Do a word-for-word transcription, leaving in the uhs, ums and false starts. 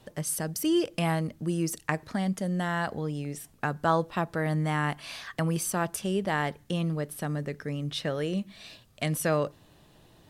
a subsie, and we use eggplant in that. We'll use a bell pepper in that, and we saute that in with some of the green chili. And so